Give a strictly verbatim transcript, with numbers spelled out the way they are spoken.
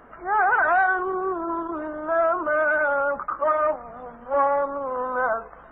كأنما خر من